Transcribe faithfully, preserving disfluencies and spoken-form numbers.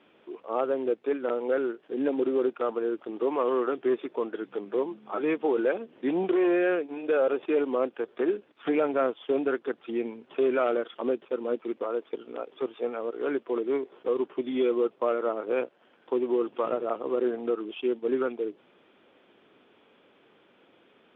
ஆதங்கத்தில் நாங்கள் என்ன முடிவெடுக்காமல் இருக்கின்றோம், அவர்களுடன் பேசிக் கொண்டிருக்கின்றோம். அதே போல இன்றைய இந்த அரசியல் மாற்றத்தில் ஸ்ரீலங்கா சுதந்திர கட்சியின் செயலாளர் அமைச்சர் மைத்ரிபால சிறிசேன அவர்கள் இப்பொழுது ஒரு புதிய வேட்பாளராக பொது வேட்பாளராக வருகின்ற ஒரு விஷயம் வெளிவந்தது.